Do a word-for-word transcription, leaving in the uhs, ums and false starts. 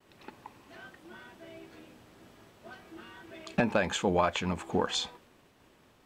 And thanks for watching, of course.